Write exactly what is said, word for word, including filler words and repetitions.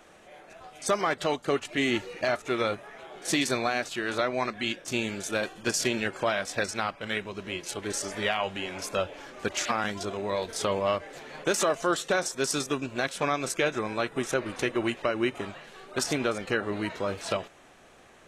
Something I told Coach P after the season last year is I want to beat teams that the senior class has not been able to beat. So this is the Albions, the, the Trines of the world. So uh, this is our first test. This is the next one on the schedule. And like we said, we take it week by week, and this team doesn't care who we play. So.